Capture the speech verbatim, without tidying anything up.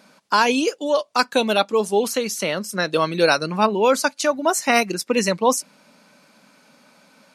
Aí o, a Câmara aprovou os seiscentos, né, deu uma melhorada no valor, só que tinha algumas regras. Por exemplo,